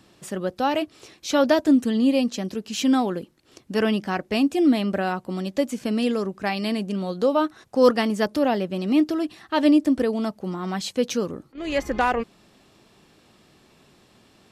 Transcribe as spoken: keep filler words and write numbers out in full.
sărbătoare și-au dat întâlnire în centrul Chișinăului. Veronica Arpentin, membră a comunității femeilor ucrainene din Moldova, coorganizator al evenimentului, a venit împreună cu mama și feciorul. Nu este doar un